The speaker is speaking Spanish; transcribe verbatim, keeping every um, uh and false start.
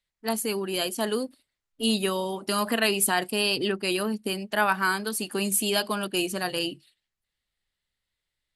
la seguridad y salud y yo tengo que revisar que lo que ellos estén trabajando sí coincida con lo que dice la ley.